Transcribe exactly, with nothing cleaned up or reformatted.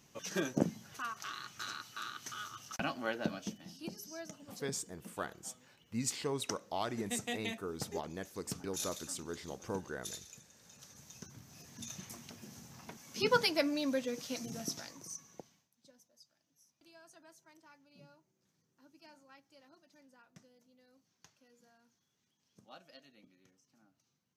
I don't wear that much pants. He just wears a whole bunch of Office and Friends. These shows were audience anchors while Netflix built up its original programming. People think that me and Bridger can't be best friends. Just best friends. Video, it's our best friend talk video. I hope you guys liked it. I hope it turns out good, you know, because uh, a lot of editing videos, kind of.